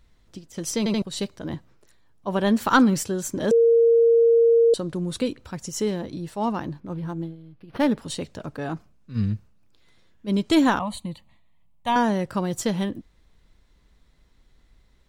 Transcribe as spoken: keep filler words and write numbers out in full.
digitaliseringsprojekterne, og hvordan forandringsledelsen er, som du måske praktiserer i forvejen, når vi har med digitale projekter at gøre. Mm. Men i det her afsnit, der kommer jeg til at have